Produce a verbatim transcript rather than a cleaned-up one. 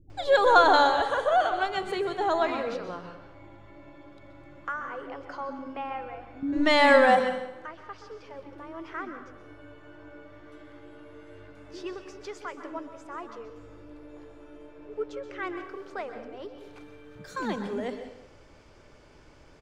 Angela! I'm not gonna say who the hell are you? Angela. I am called Mary. Mary. I fashioned her with my own hand. She looks just like the one beside you. Would you kindly come play with me? Kindly?